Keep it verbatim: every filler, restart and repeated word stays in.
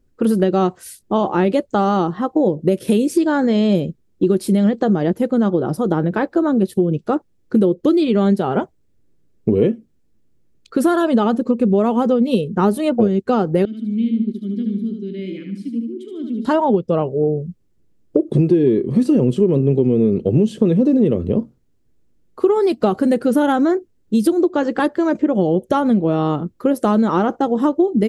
그래서 내가, 어, 알겠다 하고 내 개인 시간에 이걸 진행을 했단 말이야. 퇴근하고 나서 나는 깔끔한 게 좋으니까. 근데 어떤 일이 일어난지 알아? 왜? 그 사람이 나한테 그렇게 뭐라고 하더니 나중에 어, 보니까 내가 정리해놓은 그 전자문서들의 양식을 훔쳐가지고 사용하고 있더라고. 어, 근데 회사 양식을 만든 거면은 업무 시간에 해야 되는 일 아니야? 그러니까. 근데 그 사람은 이 정도까지 깔끔할 필요가 없다는 거야. 그래서 나는 알았다고 하고 내